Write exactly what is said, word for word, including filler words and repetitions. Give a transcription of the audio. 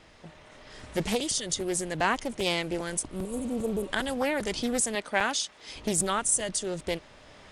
The patient who was in the back of the ambulance may have even been unaware that he was in a crash. He's not said to have been